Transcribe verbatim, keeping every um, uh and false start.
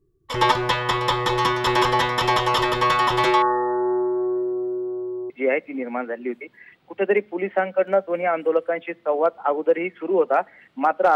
जी आहे ती निर्माण झाली होती. कुठेतरी पोलिसांकडनं दोन्ही आंदोलकांशी संवाद अगोदरही सुरू होता, मात्र